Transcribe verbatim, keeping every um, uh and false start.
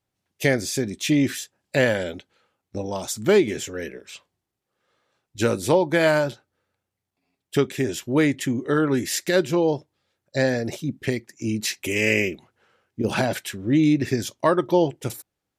Kansas City Chiefs and the Las Vegas Raiders. Judd Zulgad took his way too early schedule and he picked each game. You'll have to read his article to